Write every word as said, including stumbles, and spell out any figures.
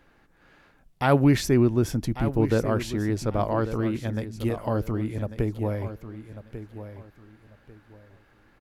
I wish they would listen to people that are serious about R three and that get R three in a big way.